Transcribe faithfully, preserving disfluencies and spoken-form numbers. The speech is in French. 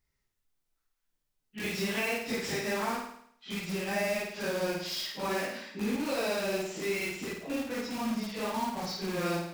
Je lui direct, et cetera. Je lui direct, euh, ouais. Nous, euh, c'est complètement différent parce que... Euh,